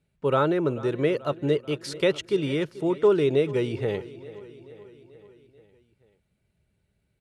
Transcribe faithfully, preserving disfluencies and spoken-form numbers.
पुराने मंदिर में अपने एक स्केच के लिए फ़ोटो लेने गई हैं।